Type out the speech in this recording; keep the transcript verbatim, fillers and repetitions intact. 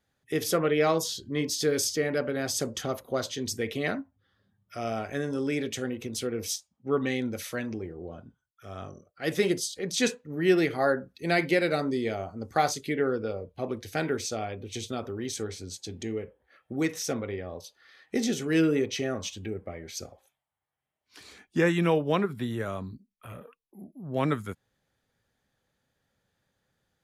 If somebody else needs to stand up and ask some tough questions, they can. Uh, and then the lead attorney can sort of remain the friendlier one. Um, I think it's it's just really hard, and I get it on the uh, on the prosecutor or the public defender side. There's just not the resources to do it with somebody else. It's just really a challenge to do it by yourself. Yeah, you know, one of the um, uh, one of the